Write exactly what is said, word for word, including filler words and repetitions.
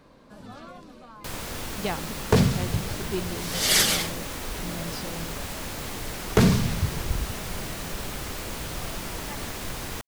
Ja, de verbinding met mensen.